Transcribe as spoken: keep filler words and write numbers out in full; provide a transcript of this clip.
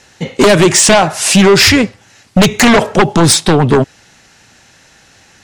et avec ça filocher. Mais que leur propose-t-on donc ?